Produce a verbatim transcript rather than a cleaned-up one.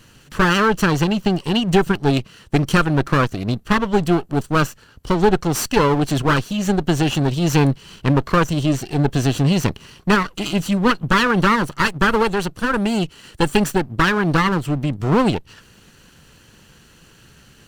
prioritize anything any differently than Kevin McCarthy. And he'd probably do it with less political skill, which is why he's in the position that he's in, and McCarthy, he's in the position he's in. Now, if you want Byron Donalds, I, by the way, there's a part of me that thinks that Byron Donalds would be brilliant.